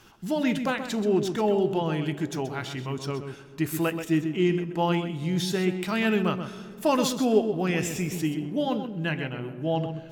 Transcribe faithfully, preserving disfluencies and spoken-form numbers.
Volleyed back towards goal by Likuto Hashimoto, deflected in by Yusei Kayanuma. Final score, Y S C C one, Nagano one.